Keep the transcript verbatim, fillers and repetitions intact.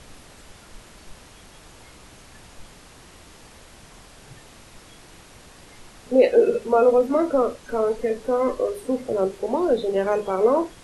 Mais euh, malheureusement, quand, quand quelqu'un euh, souffre d'un trauma, en général parlant,